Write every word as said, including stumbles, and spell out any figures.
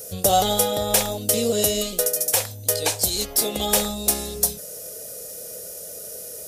mbambiwe nicyo gituma